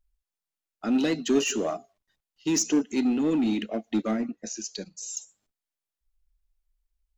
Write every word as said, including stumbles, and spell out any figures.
Unlike Joshua, he stood in no need of divine assistance.